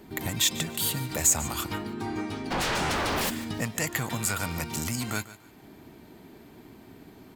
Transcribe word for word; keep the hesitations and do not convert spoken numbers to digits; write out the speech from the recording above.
ein Stückchen besser machen. Entdecke unseren mit Liebe